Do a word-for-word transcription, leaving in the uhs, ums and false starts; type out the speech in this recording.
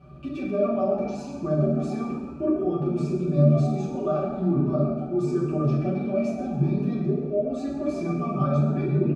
que tiveram alta de cinquenta por cento por conta dos segmentos escolar e urbano. O setor de caminhões também vendeu onze por cento a mais no período.